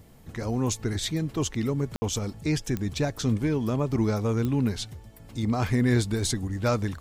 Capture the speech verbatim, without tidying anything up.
a unos trescientos kilómetros al este de Jacksonville la madrugada del lunes. Imágenes de seguridad del